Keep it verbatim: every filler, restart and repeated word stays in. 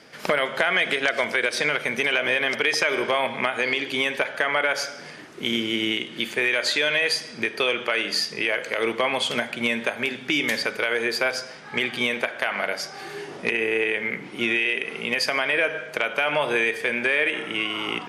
Bueno, CAME, que es la Confederación Argentina de la Mediana Empresa, agrupamos más de mil quinientas cámaras y, y federaciones de todo el país. Y agrupamos unas quinientas mil pymes a través de esas mil quinientas cámaras. Eh, y, de, y de esa manera tratamos de defender y